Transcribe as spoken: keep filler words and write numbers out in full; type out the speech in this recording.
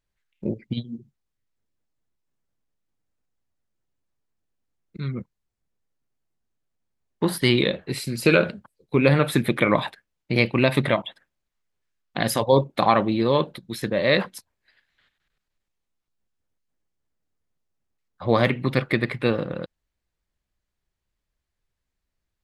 وفي مم. بص، هي السلسلة كلها نفس الفكرة الواحدة. هي كلها فكرة واحدة: عصابات عربيات وسباقات. هو هاري بوتر كده كده.